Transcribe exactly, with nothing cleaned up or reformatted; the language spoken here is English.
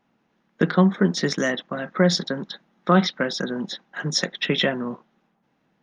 The conference is led by a President, Vice President and Secretary General.